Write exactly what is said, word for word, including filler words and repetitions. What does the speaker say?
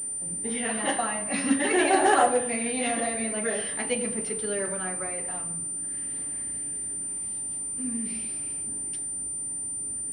Yeah, and that's fine. That's fine with me, you know what I mean? Like, right. I think in particular when I write, um,